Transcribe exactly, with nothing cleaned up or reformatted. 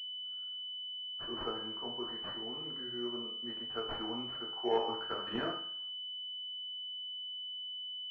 Zu seinen Kompositionen gehören Meditationen für Chor und Klavier,